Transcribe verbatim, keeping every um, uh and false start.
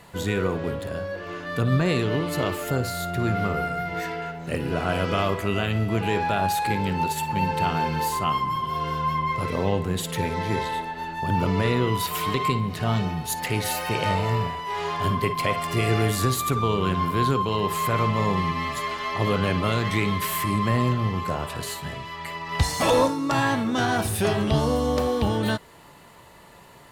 Zero winter, the males are first to emerge. They lie about languidly basking in the springtime sun. But all this changes when the males' flicking tongues taste the air and detect the irresistible, invisible pheromones of an emerging female garter snake. Oh my, my pheromone.